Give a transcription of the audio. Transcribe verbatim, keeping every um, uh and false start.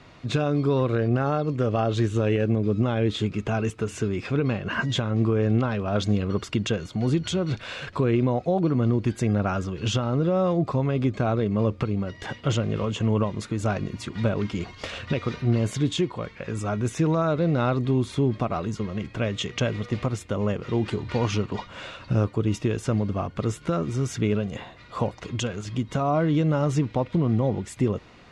Django Reinhardt važi za jednog od najvećih gitarista svih vremena. Django je najvažniji evropski džez muzičar koji je imao ogroman uticaj na razvoj žanra u kome je gitara imala primat. Jean je rođen u romskoj zajednici u Belgiji. Nekod nesreći koja ga je zadesila, Reinhardtu su paralizovani treći i četvrti prsta leve ruke u požaru. Koristio je samo dva prsta za sviranje. Hot jazz gitar je naziv potpuno novog stila